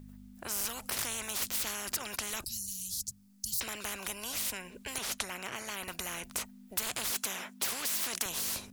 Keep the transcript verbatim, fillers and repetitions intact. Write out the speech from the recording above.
so cremig, zart und lockerleicht, dass man beim Genießen nicht lange alleine bleibt. Der echte Tu's für dich.